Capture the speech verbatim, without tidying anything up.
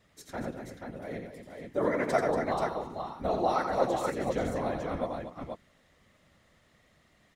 It's kind of, it's kind of, I, then we're going to tackle, we're going to tackle lock. No lock, I'll just say in general, I'm, I'm, I'm,